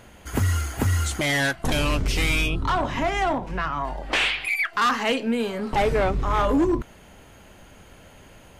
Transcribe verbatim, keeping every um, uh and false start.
Smear coochie. Oh hell no! I hate men. Hey girl. Oh.